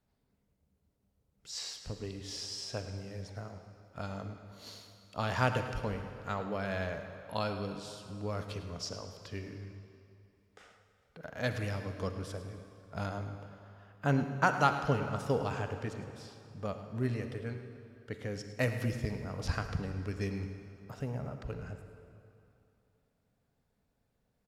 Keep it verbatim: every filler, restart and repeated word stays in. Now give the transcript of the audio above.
probably seven years now. Um, I had a point out where I was working myself to every hour God was sending. Um, and at that point, I thought I had a business, but really I didn't, because everything that was happening within, I think at that point I had